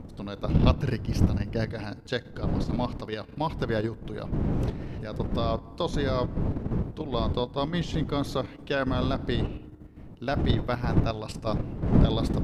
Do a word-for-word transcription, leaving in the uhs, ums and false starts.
tuneita Hatrikista, niin käykähän tsekkaamassa mahtavia, mahtavia juttuja. Ja tota, tosiaan tullaan tota Mishin kanssa käymään läpi, läpi vähän tällaista, tällaista